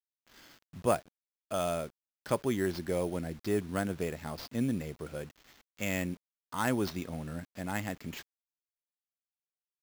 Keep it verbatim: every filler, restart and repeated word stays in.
But uh, a couple years ago when I did renovate a house in the neighborhood, and I was the owner, and I had control